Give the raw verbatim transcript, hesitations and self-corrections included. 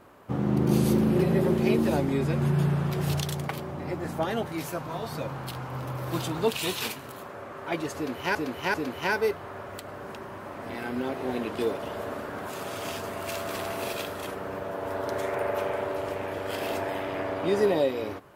a different paint that I'm using. I hit this vinyl piece up also, which will look different. I just didn't have, didn't have, didn't have it, and I'm not going to do it. Using a